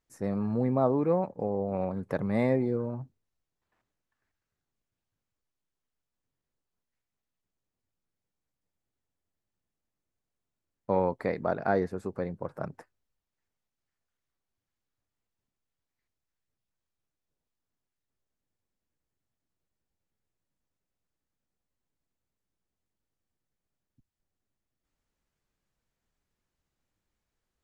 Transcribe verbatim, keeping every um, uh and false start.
¿Es muy maduro o intermedio? Ok, vale. Ay, eso es súper importante.